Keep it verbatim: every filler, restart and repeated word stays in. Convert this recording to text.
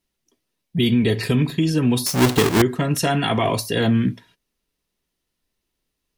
Wegen der Krim-Krise musste sich der Ölkonzern aber aus dem